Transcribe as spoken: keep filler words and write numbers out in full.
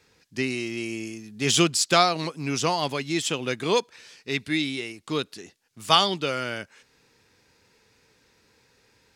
des, des auditeurs nous ont envoyé sur le groupe. Et puis, écoute, vendre un...